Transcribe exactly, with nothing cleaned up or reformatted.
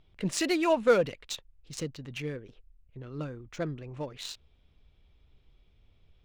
"Consider your verdict," he said to the jury, in a low, trembling voice.